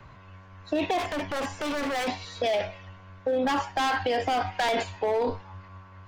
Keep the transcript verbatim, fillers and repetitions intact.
She takes a possessive relationship, but it must not be so vengeful.